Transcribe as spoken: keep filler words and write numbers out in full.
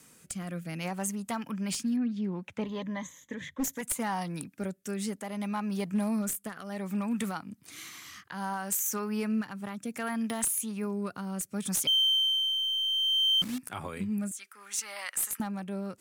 Čároven, já vás vítám u dnešního dílu, který je dnes trošku speciální, protože tady nemám jednoho hosta, ale rovnou dva. A jsou jim Vráťa Kalenda, C E O společnosti. Ahoj. Moc děkuju, že se s náma do